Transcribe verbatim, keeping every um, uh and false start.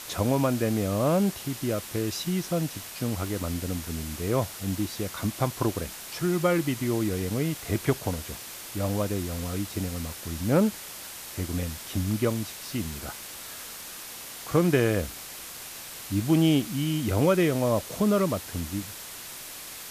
정오만 되면 티비 앞에 시선 집중하게 만드는 분인데요. 엠비씨의 간판 프로그램 출발 비디오 여행의 대표 코너죠. 영화 대 영화의 진행을 맡고 있는 개그맨 김경식 씨입니다. 그런데 이분이 이 영화 대 영화 코너를 맡은 지